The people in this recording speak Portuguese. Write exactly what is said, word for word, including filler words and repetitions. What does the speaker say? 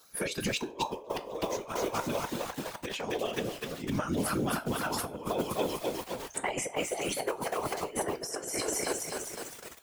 Festa de deixa rolar e mano, mano, mano, mano, por favor.